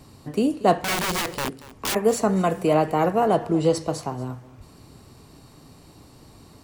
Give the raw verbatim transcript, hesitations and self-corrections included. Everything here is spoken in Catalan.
La pluja és aquí. Arc de Sant Martí a la tarda, la pluja és passada.